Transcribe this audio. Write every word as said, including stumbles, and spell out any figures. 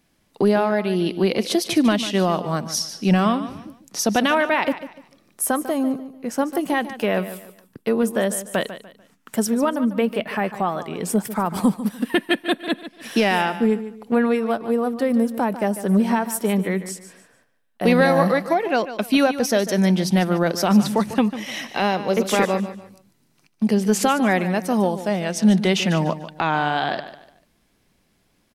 we already, we, it's just too much to do all at once, you know? So, but now we're back. It, something, something had to give. It was this, but because we want to make it high quality is the problem. Yeah. We, when we, lo- we love doing this podcast and we have standards. We re- uh, recorded a, a few episodes and then just never wrote songs for them, um, was the problem. True. Because the songwriting, that's a whole thing. That's an additional uh,